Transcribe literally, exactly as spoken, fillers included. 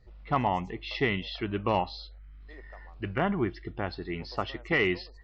command exchanged through the bus. The bandwidth capacity in such a case